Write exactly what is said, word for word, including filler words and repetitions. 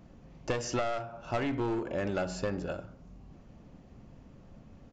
Tesla, Haribo and La Senza.